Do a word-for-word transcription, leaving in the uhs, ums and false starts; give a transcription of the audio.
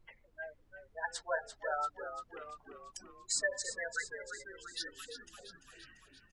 That's what uh, sets in every